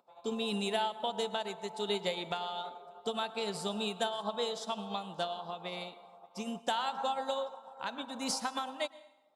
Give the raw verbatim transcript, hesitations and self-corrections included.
তুমি নিরাপদে বাড়িতে চলে যাইবা, তোমাকে জমি দেওয়া হবে, সম্মান দেওয়া হবে। চিন্তা করলো আমি যদি সামান্য